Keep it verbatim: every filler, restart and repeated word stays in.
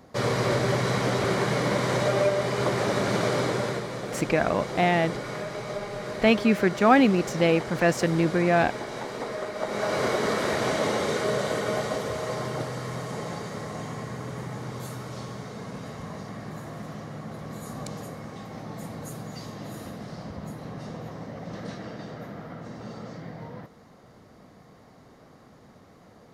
ago. And thank you for joining me today, Professor Nubia.